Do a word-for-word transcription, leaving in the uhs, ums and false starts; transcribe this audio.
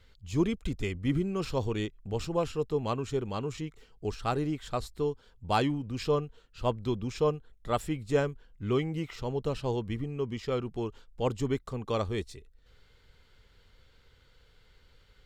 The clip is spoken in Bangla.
জরিপটিতে বিভিন্ন শহরে বসবাসরত মানুষের মানসিক ও শারীরিক স্বাস্থ্য, বায়ু দূষণ, শব্দ দূষণ, ট্রাফিক জ্যাম, লৈঙ্গিক সমতাসহ বিভিন্ন বিষয়ের উপর পর্যবেক্ষণ করা হয়েছে